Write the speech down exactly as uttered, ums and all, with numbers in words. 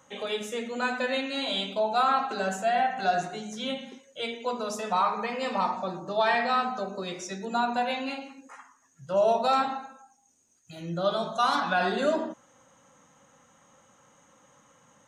एक को एक से गुना करेंगे, एक होगा प्लस है प्लस दीजिए, एक को दो से भाग देंगे, भागफल दो आएगा, दो को एक से गुना करेंगे, दो होगा, इन दोनों का वैल्यू